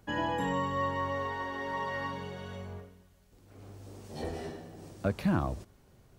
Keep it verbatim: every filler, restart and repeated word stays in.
A cow